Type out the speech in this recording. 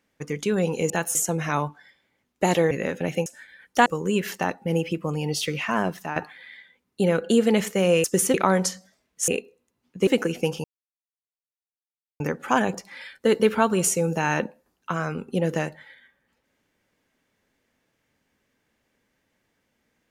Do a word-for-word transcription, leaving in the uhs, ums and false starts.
what they're doing is that's somehow better. And I think that belief that many people in the industry have that, you know, even if they specifically aren't say, they typically thinking their product, they, they probably assume that, um, you know, the